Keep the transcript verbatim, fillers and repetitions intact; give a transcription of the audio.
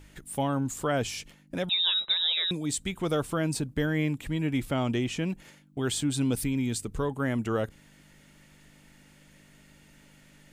Farm Fresh, and every we speak with our friends at Berrien Community Foundation, where Susan Matheny is the program director.